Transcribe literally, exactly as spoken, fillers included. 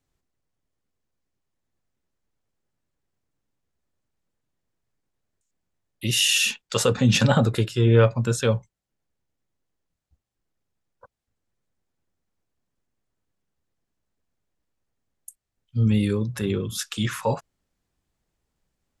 Ixi, tô sabendo de nada. O que que aconteceu? Meu Deus, que fofoca.